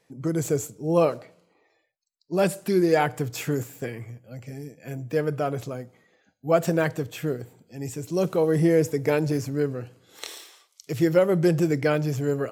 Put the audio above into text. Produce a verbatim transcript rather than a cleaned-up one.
Buddha says, look, let's do the act of truth thing, okay? And Devadatta's like, what's an act of truth? And he says, look, over here is the Ganges River. If you've ever been to the Ganges River,